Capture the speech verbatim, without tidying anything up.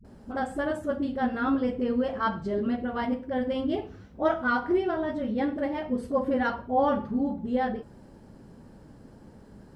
बड़ा सरस्वती का नाम लेते हुए आप जल में प्रवाहित कर देंगे। और आखिरी वाला जो यंत्र है उसको फिर आप और धूप दिया